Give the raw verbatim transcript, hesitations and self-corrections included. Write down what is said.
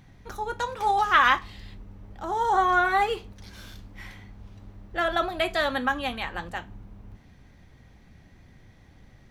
เขาก็ต้องโทรหาโอ้ยแล้วแล้วมึงได้เจอมันบ้างยังเนี่ยหลังจาก